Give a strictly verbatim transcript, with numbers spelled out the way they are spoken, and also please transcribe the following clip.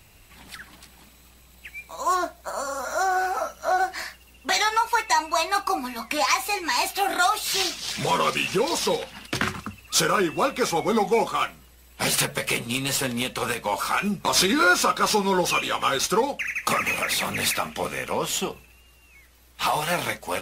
Uh, uh, uh, pero no fue tan bueno como lo que hace el maestro Roshi. ¡Maravilloso! Será igual que su abuelo Gohan. ¿Este pequeñín es el nieto de Gohan? ¿Así es? ¿Acaso no lo sabía, maestro? Con razón es tan poderoso. Ahora recuerdo.